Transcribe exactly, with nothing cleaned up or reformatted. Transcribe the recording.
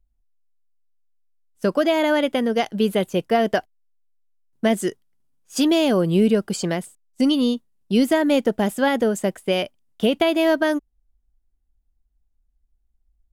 そこで現れたのがビザチェックアウト。まず、氏名を入力します。次に、ユーザー名とパスワードを作成、携帯電話番号